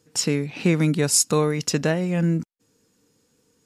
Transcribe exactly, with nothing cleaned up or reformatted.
to hearing your story today and